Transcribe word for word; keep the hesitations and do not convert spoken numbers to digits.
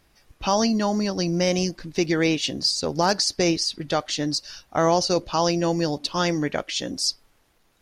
Polynomially many configurations, so log space reductions are also polynomial time reductions.